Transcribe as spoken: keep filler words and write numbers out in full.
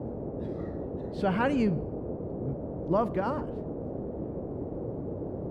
So how do you love God?